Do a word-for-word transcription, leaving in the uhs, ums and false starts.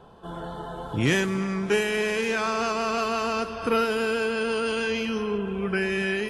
എന്റെ യാത്രയുടെ